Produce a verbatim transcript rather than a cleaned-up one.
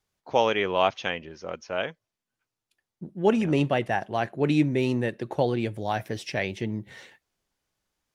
quality of life changes, I'd say. What do you yeah. mean by that? Like, what do you mean that the quality of life has changed? And